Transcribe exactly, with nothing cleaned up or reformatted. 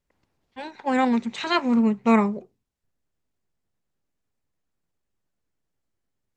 응? 뭐 이런 거 좀 찾아보고 있더라고.